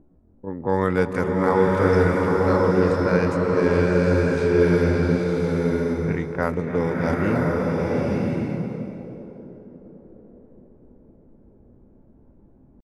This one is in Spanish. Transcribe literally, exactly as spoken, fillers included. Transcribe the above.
Con, con el Eternauta, el protagonista este Ricardo Darín.